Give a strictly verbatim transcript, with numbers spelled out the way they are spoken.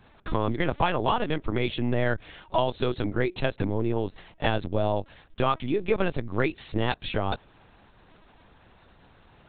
Um, you're going to find a lot of information there, also some great testimonials as well. Doctor, you've given us a great snapshot